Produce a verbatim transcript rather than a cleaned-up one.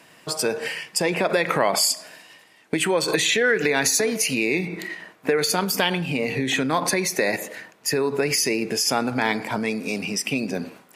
to take up their cross, which was, assuredly, I say to you, there are some standing here who shall not taste death till they see the Son of Man coming in his kingdom.